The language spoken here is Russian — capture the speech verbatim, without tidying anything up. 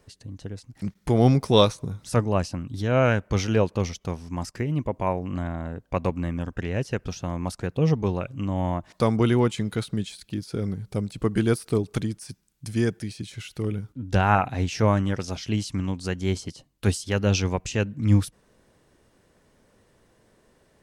Это интересно. По-моему, классно. Согласен. Я пожалел тоже, что в Москве не попал на подобное мероприятие, потому что в Москве тоже было, но... Там были очень космические цены. Там типа билет стоил тридцать две тысячи, что ли. Да, а еще они разошлись минут за десять. То есть я даже вообще не успел...